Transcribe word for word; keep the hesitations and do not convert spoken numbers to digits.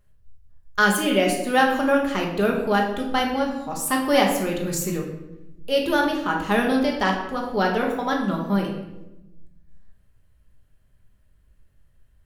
আজি ৰেস্তোৰাঁখনৰ খাদ্যৰ সোৱাদটো পাই মই সঁচাকৈয়ে আচৰিত হৈছিলোঁ। এইটো আমি সাধাৰণতে তাত পোৱা সোৱাদৰ সমান নহয়।